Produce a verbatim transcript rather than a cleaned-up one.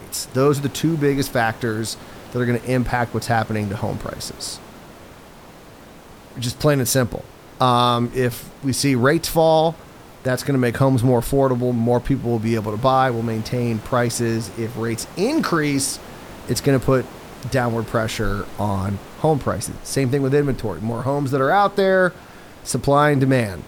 rates. Those are the two biggest factors that are going to impact what's happening to home prices. Just plain and simple. Um, if we see rates fall, that's going to make homes more affordable. More people will be able to buy. We'll maintain prices. If rates increase, it's going to put downward pressure on home prices. Same thing with inventory. More homes that are out there, supply and demand.